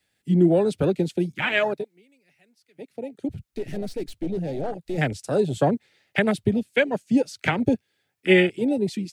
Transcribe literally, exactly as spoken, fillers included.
i New Orleans Pelicans, fordi jeg er jo den mening, at han skal væk fra den klub. Det, han har slet ikke spillet her i år. Det er hans tredje sæson. Han har spillet femogfirs kampe øh, indledningsvis.